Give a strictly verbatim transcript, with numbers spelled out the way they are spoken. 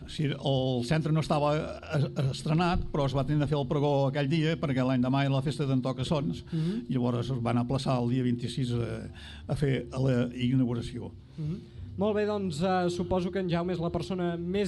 El centre no estava estrenat, però es va tenir de fer el pregó aquell dia perquè l'any demà era la festa d'en Tocassons, uh-huh. i llavors es van aplaçar el dia vint-i-sis a, a fer la inauguració. Uh-huh. Molt bé, doncs uh, suposo que en Jaume és la persona més